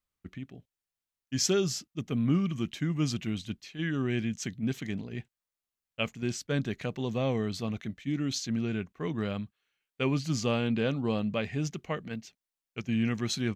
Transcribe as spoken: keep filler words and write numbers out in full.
the people. He says that the mood of the two visitors deteriorated significantly after they spent a couple of hours on a computer-simulated program that was designed and run by his department at the University of